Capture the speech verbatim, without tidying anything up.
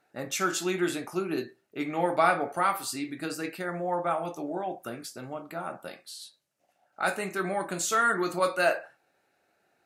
and church leaders included, ignore Bible prophecy because they care more about what the world thinks than what God thinks. I think they're more concerned with what that